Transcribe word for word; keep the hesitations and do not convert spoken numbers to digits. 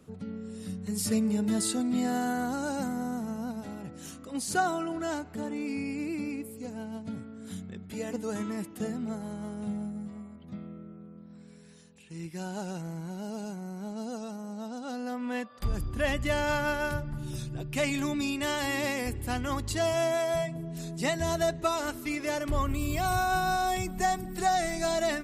Enséñame a soñar con solo una caricia, me pierdo en este mar. Regálame tu estrella, la que ilumina esta noche, llena de paz y de armonía, y te entregaré